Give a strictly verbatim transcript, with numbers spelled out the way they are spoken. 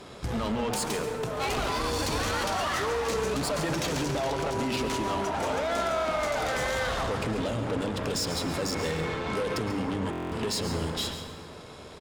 Não, não outro esquerdo. Não sabia que eu tinha vindo dar aula pra bicho aqui, não. Aquilo lá é um panela de pressão, você não faz ideia. Agora tem um menino impressionante.